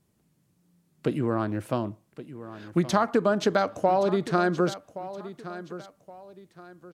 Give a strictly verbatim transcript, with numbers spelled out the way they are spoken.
But you were on your phone. But you were on your phone. We talked a bunch about quality time versus quality time versus quality time versus